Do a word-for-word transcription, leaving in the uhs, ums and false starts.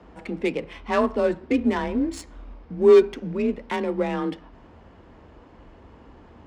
configured. How have those big names worked with and around